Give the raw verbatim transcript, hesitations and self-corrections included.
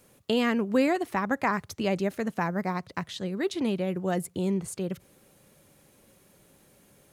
And where the Fabric Act, the idea for the Fabric Act actually originated was in the state of